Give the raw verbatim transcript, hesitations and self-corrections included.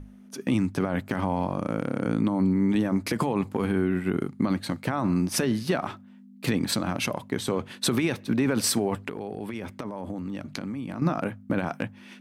inte verkar ha någon egentlig koll på hur man liksom kan säga kring sådana här saker. Så, så vet, det är väldigt svårt att veta vad hon egentligen menar med det här.